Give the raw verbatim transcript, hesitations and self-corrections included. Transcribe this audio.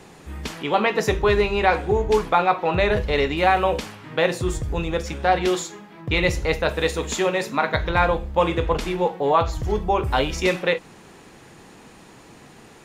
Igualmente se pueden ir a Google, van a poner Herediano versus Universitarios. Tienes estas tres opciones: Marca Claro, Polideportivo o Axe Fútbol. Ahí siempre